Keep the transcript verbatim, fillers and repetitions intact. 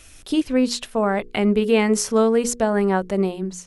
Keith reached for it and began slowly spelling out the names.